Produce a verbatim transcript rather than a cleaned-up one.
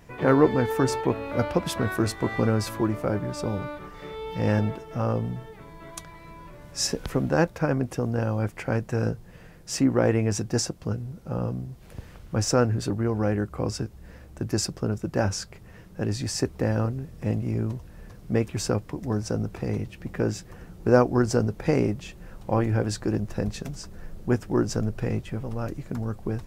I wrote my first book, I published my first book when I was forty-five years old. And um, from that time until now, I've tried to see writing as a discipline. Um, my son, who's a real writer, calls it the discipline of the desk. That is, you sit down and you make yourself put words on the page, because without words on the page, all you have is good intentions. With words on the page, you have a lot you can work with.